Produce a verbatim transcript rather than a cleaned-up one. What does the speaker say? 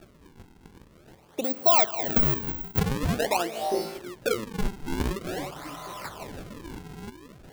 three fourths. Good answer.